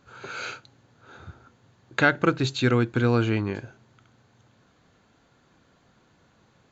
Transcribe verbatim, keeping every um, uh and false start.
как протестировать приложение